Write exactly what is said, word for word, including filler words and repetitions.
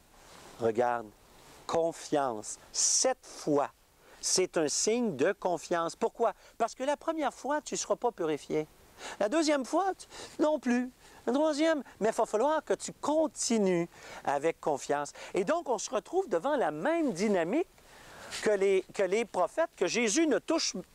Regarde, confiance, sept fois. C'est un signe de confiance. Pourquoi? Parce que la première fois, tu ne seras pas purifié. La deuxième fois, tu... non plus. La troisième, mais il va falloir que tu continues avec confiance. Et donc, on se retrouve devant la même dynamique que les, que les prophètes, que Jésus ne touche